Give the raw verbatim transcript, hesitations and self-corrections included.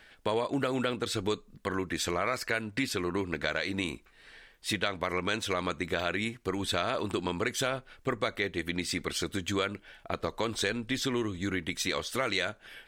bahwa undang-undang tersebut perlu diselaraskan di seluruh negara ini. Sidang parlemen selama tiga hari berusaha untuk memeriksa berbagai definisi persetujuan atau konsen di seluruh yurisdiksi Australia